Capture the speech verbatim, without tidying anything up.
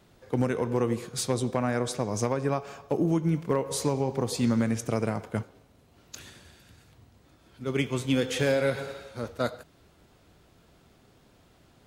Komory odborových svazů pana Jaroslava Zavadila. O úvodní pro slovo prosím ministra Drábka. Dobrý pozdní večer. Tak